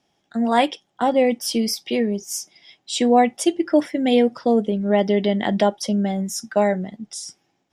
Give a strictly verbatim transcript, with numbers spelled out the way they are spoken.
Unlike other Two-Spirits, she wore typical female clothing rather than adopting men's garments.